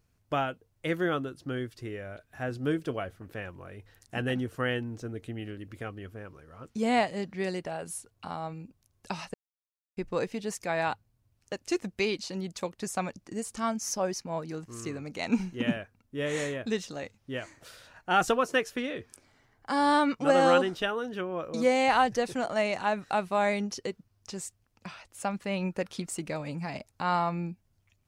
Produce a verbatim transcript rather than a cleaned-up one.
But everyone that's moved here has moved away from family, and then your friends and the community become your family, right? Yeah, it really does. Um, oh, people, if you just go out to the beach and you talk to someone, this town's so small, you'll mm. see them again. Yeah, yeah, yeah, yeah. Literally. Yeah. Uh, so what's next for you? Um, Another well, running challenge? or, or... Yeah, I definitely. I've, I've owned it. Just oh, it's something that keeps you going, hey. Um,